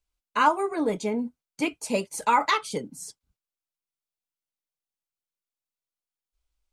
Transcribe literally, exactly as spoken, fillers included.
Our religion dictates our actions.